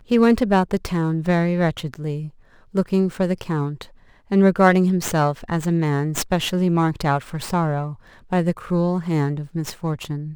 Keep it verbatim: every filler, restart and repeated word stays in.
He went about the town very wretchedly, looking for the Count, and regarding himself as a man specially marked out for sorrow by the cruel hand of misfortune.